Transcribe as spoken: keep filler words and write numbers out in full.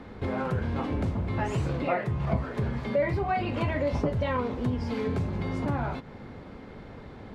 Funny. Here. There's a way to get her to sit down easier. Stop.